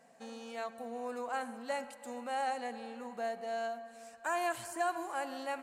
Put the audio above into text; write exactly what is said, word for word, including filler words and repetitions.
يقول أهلكت مالا لبدا أيحسب أن لم